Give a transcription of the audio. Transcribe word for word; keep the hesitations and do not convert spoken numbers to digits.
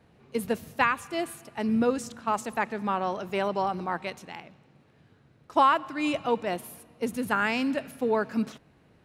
is the fastest and most cost-effective model available on the market today. Claude three Opus is designed for complete